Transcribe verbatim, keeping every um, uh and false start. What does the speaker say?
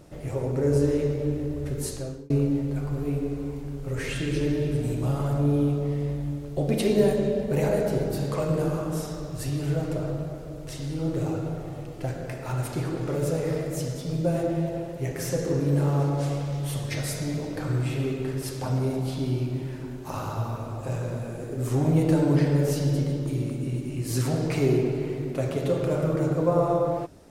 Jeho obrazy představují takový rozšíření vnímání obyčejné reality, co kolem nás, zvířata, příroda, tak ale v těch obrazech cítíme, jak se prolíná současný okamžik z paměti a e, vůně tam můžeme cítit i, i, i zvuky, tak je to opravdu taková